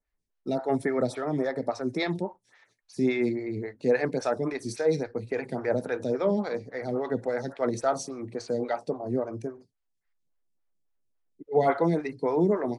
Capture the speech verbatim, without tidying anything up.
la configuración a medida que pasa el tiempo. Si quieres empezar con dieciséis, después quieres cambiar a treinta y dos, es, es algo que puedes actualizar sin que sea un gasto mayor, ¿entiendes? Igual con el disco duro, lo más